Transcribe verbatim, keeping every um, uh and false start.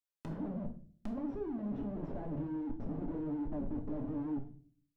You also mentioned the strategy to the beginning of this level.